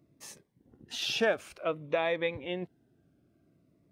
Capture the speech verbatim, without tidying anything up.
shift of diving into